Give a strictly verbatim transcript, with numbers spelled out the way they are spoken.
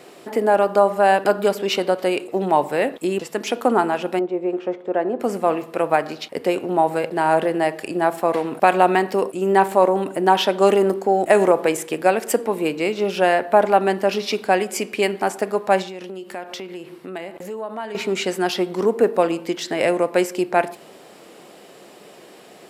Narodowe odniosły się do tej umowy i jestem przekonana, że będzie większość, która nie pozwoli wprowadzić tej umowy na rynek i na forum parlamentu i na forum naszego rynku europejskiego. Ale chcę powiedzieć, że parlamentarzyści koalicji piętnastego października, czyli my, wyłamaliśmy się z naszej grupy politycznej Europejskiej Partii